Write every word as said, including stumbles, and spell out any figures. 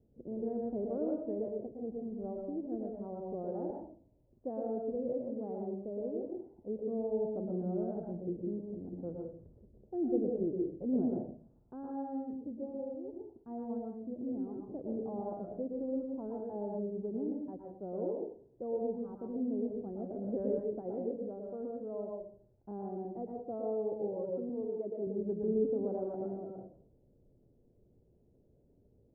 Andrea Claiborne with Great Expectations Realty here in Ocala, Florida. So today is Wednesday, April something or other, I think eighteenth, I'm not sure. Very good with week. Anyway, um, today I wanted to announce that we are officially part of the Women's Expo that will be happening May twentieth. I'm very excited. This is our first real um, expo or thing where we get to use a booth or whatever. I know